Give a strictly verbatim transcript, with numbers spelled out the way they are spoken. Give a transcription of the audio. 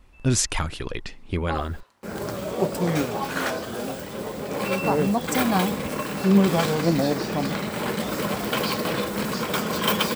Let us calculate, he went on. 오빠 안 먹잖아. 국물 가져서 먹을까?